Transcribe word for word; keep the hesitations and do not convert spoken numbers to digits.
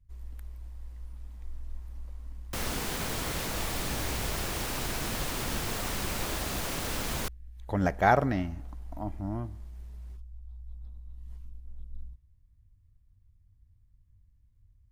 Con la carne. Ajá.